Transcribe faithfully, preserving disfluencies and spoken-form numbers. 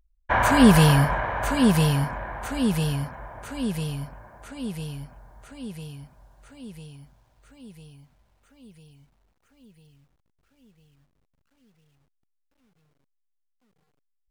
Preview, preview, preview, preview, preview, preview, preview, preview, preview, preview, preview.